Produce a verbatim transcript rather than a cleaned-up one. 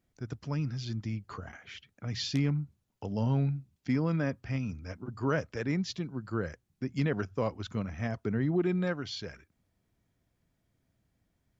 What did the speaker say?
that the plane has indeed crashed. And I see him alone, feeling that pain, that regret, that instant regret that you never thought was going to happen, or you would have never said it.